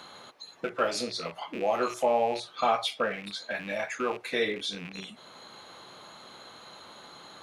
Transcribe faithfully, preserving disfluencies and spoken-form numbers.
The presence of waterfalls, hot springs, and natural caves in the